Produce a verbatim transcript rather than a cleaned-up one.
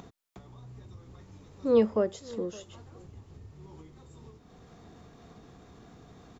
не хочет слушать